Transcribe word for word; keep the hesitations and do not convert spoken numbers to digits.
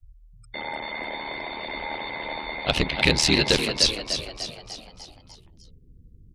I think you can see the difference.